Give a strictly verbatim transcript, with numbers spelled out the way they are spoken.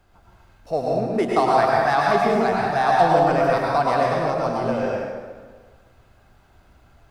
ผมติดต่อมาหลายครั้งแล้วให้ชื่อหลายครั้งแล้วเอาเงินมาเลยครับตอนนี้เลยต้องเอาตอนนี้เลย